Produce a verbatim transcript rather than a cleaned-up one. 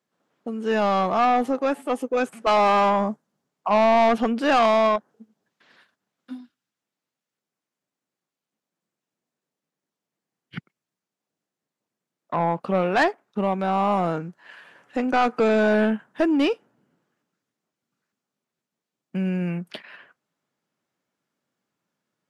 전주현, 아, 수고했어, 수고했어. 어, 전주현, 어, 그럴래? 그러면 생각을 했니? 음,